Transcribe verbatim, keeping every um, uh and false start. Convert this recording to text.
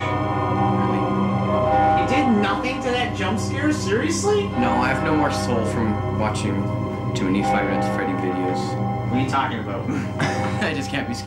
You did nothing to that jump scare? Seriously? No, I have no more soul from watching too many Five Nights at Freddy videos. What are you talking about? I just can't be scared.